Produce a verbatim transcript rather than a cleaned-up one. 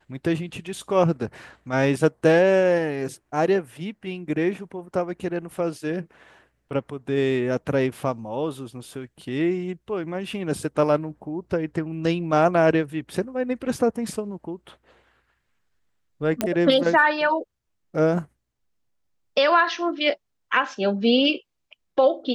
Muita gente discorda, mas até área V I P em igreja o povo tava querendo fazer para poder atrair famosos, não sei o quê. E, pô, imagina, você tá lá no culto, aí tem um Neymar na área V I P. Você não vai nem prestar atenção no culto. Vai querer. Vai... Pensar, e eu, Ah, eu acho uma vi... assim, eu vi